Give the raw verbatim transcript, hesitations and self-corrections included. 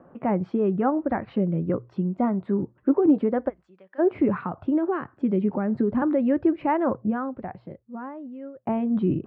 感谢 Young Production 的友情赞助。如果你觉得本集的歌曲好听的话，记得去关注他们的 YouTube channel Young Production Y U N G。